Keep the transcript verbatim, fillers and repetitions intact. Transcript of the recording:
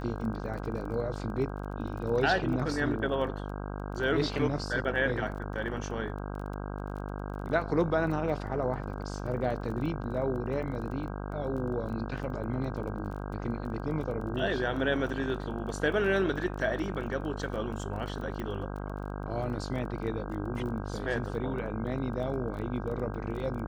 ساعتين بتاع كده اللي هو يقعد في البيت اللي هو عادي يشحن ممكن يعمل نفسه كده برضه زي يورجن يشحن كلوب نفسه تقريبا هيرجع طبيعي. تقريبا شويه. لا كلوب بقى انا هرجع في حاله واحده بس، هرجع التدريب لو ريال مدريد او منتخب المانيا طلبوني، لكن الاثنين ما طيب طلبوهوش. يا عم ريال مدريد يطلبوه، بس تقريبا ريال مدريد تقريبا جابوا تشافي الونسو، ما اعرفش ده اكيد ولا لا. اه انا سمعت كده بيقولوا في سمعت الفريق الحوار ده. الالماني ده وهيجي يدرب الريال